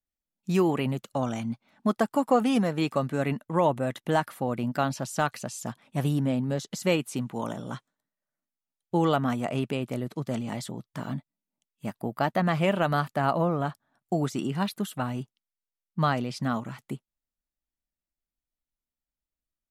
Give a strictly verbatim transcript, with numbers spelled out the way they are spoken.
Juuri nyt olen, mutta koko viime viikon pyörin Robert Blackfordin kanssa Saksassa ja viimein myös Sveitsin puolella. Ulla-Maija ei peitellyt uteliaisuuttaan. Ja kuka tämä herra mahtaa olla? Uusi ihastus vai? Mailis naurahti.